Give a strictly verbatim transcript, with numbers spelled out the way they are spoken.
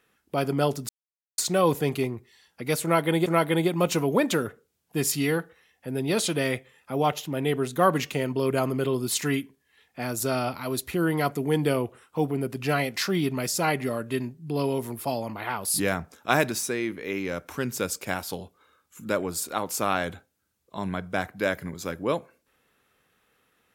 by the melted snow, thinking, I guess we're not going to get we're not going to get much of a winter this year. And then yesterday, I watched my neighbor's garbage can blow down the middle of the street as uh, I was peering out the window, hoping that the giant tree in my side yard didn't blow over and fall on my house. Yeah, I had to save a uh, princess castle that was outside on my back deck, and it was like, well,